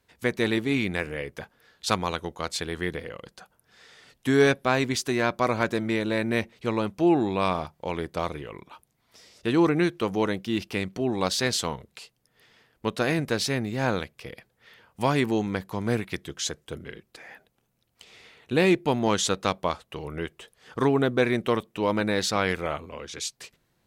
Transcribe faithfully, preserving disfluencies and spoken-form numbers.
Veteli viinereitä, samalla kun katseli videoita. Työpäivistä jää parhaiten mieleen ne, jolloin pullaa oli tarjolla. Ja juuri nyt on vuoden kiihkein pullasesonki. Mutta entä sen jälkeen? Vaivummeko merkityksettömyyteen? Leipomoissa tapahtuu nyt. Runebergin torttua menee sairaaloisesti.